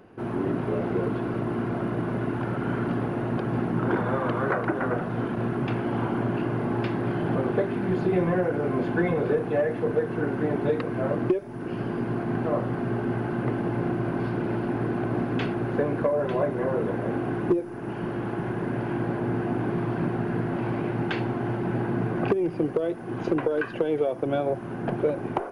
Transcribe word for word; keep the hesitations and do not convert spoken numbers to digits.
The picture you see in there on the screen, is it the actual picture that's being taken, Tom? Yep. Oh. Same color and light and everything. Yep. Getting some bright, some bright strings off the metal, but.